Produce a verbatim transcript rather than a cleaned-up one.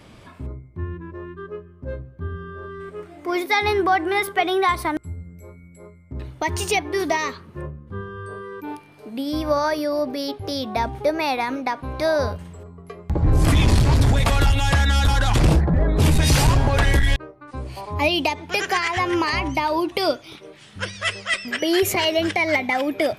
పూజిత, నేను బోర్డు మీద స్పెల్లింగ్ రాశాను, వచ్చి చెప్దుదా? డిఓయుబిటి డప్టు మేడం, డప్టు. అది డప్టు కాదమ్మా, డౌట్. బీ సైలెంట్ అల్ల, డౌట్.